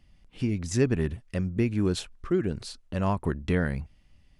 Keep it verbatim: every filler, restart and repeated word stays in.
He exhibited ambiguous prudence and awkward daring.